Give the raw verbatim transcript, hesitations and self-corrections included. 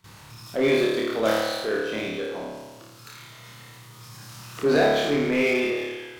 I use it to collect spare change at home. It was actually made